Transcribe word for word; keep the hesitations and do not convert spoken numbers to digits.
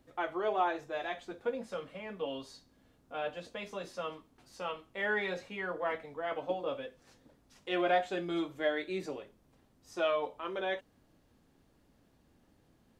I've realized that actually putting some handles, uh, just basically some some areas here where I can grab a hold of it, it would actually move very easily. So I'm going to